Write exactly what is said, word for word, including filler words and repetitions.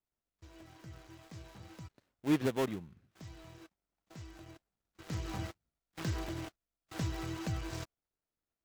with the volume.